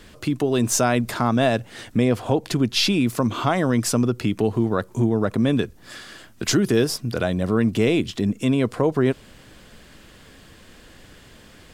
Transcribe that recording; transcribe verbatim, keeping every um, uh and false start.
people inside ComEd may have hoped to achieve from hiring some of the people who rec- who were recommended. The truth is that I never engaged in any appropriate